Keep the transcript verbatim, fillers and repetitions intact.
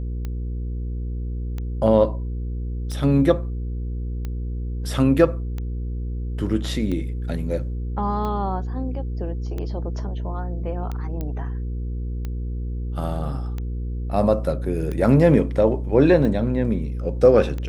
어, 삼겹, 삼겹 두루치기 아닌가요? 아, 삼겹 두루치기 저도 참 좋아하는데요. 아닙니다. 아, 아, 맞다. 그 양념이 없다고, 원래는 양념이 없다고 하셨죠?